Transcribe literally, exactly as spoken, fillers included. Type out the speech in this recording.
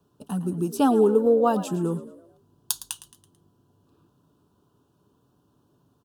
agbègbè tí àwọn olówó wà jùlọ.